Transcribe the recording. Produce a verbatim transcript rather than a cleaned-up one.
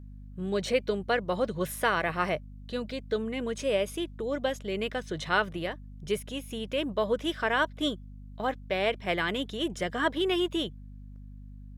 मुझे तुम पर बहुत गुस्सा आ रहा है क्योंकि तुमने मुझे ऐसी टूर बस लेने का सुझाव दिया जिसकी सीटें बहुत ही खराब थीं और पैर फैलाने की जगह भी नहीं थी।